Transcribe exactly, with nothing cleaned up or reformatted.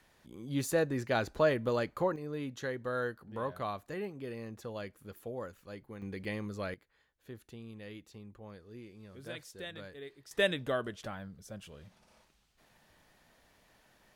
you said these guys played, but like Courtney Lee, Trey Burke, Broekhoff, yeah. they didn't get in until like the fourth, like when the game was like fifteen to eighteen point lead. You know, it was deficit, an extended, but... it extended garbage time essentially.